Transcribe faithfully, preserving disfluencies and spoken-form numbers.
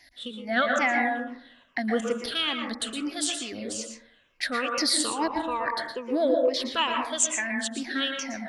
He knelt down, and with the can between his heels, tried to saw apart the rope which bound his hands behind him.